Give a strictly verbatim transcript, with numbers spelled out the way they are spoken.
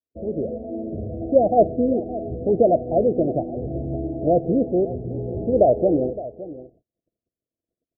十点，电号区域出现了排队现象，我及时疏导说明。